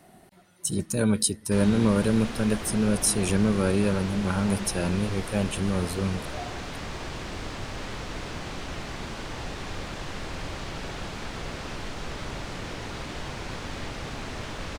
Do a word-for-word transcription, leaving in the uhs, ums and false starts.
Iki gitaramo cyitabiriwe n'umubare muto ndetse n'abakijemo bari abanyamahanga cyane biganjemo abazungu.